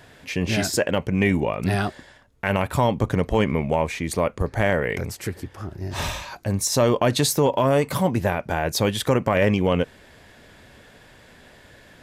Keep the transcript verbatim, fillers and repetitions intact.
and she's yeah. setting up a new one. Yeah. And I can't book an appointment while she's like preparing. That's the tricky part, yeah. And so I just thought, oh, it can't be that bad. So I just got it by anyone.